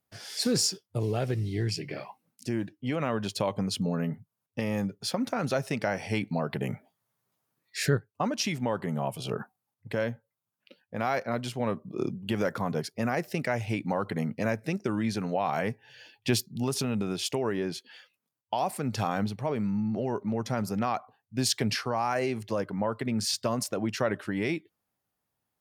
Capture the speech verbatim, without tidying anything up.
This was eleven years ago. Dude, you and I were just talking this morning, and sometimes I think I hate marketing. Sure. I'm a chief marketing officer, okay? And I and I just want to give that context. And I think I hate marketing. And I think the reason why, just listening to this story, is oftentimes, and probably more more times than not, this contrived like marketing stunts that we try to create